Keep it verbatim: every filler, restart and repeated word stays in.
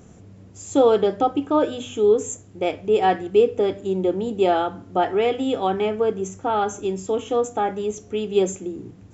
so the topical issues that they are debated in the media but rarely or never discussed in social studies previously